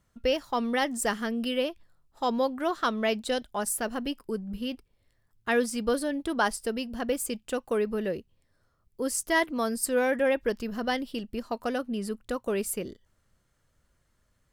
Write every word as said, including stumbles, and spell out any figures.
পূৰ্বে সম্ৰাট জাহাংগীৰে সমগ্ৰ সাম্ৰাজ্যত অস্বাভাৱিক উদ্ভিদ আৰু জীৱ জন্তু বাস্তৱিকভাৱে চিত্ৰ কৰিবলৈ ওস্তাদ মনছুৰৰ দৰে প্ৰতিভাৱান শিল্পীসকলক নিযুক্ত কৰিছিল।